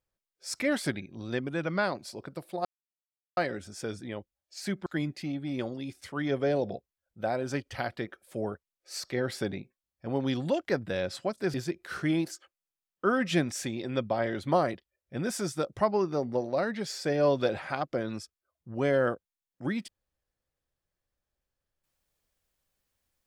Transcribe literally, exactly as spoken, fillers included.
Scarcity, limited amounts. Look at the flyers. It says, you know, super screen T V, only three available. That is a tactic for scarcity. And when we look at this, what this is, it creates urgency in the buyer's mind. And this is the, probably the, the largest sale that happens where retail